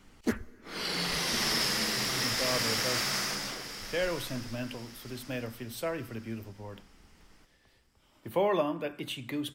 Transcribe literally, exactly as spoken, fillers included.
Sarah was sentimental, so this made her feel sorry for the beautiful bird. Before long, that itchy goose